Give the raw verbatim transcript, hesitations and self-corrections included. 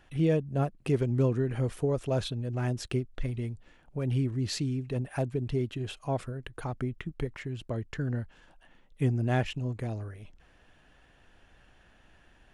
He had not given Mildred her fourth lesson in landscape painting when he received an advantageous offer to copy two pictures by Turner in the National Gallery.